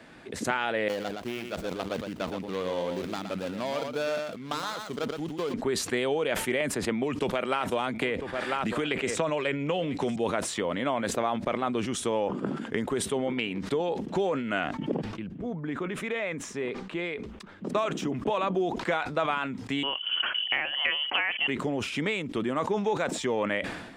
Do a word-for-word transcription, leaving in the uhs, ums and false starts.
sale la tesa per la partita contro l'Irlanda del Nord, ma soprattutto in queste ore a Firenze si è molto parlato anche molto parlato di quelle che sono le non convocazioni, no? Ne stavamo parlando giusto in questo momento, con il pubblico di Firenze che storce un po' la bocca davanti al riconoscimento di una convocazione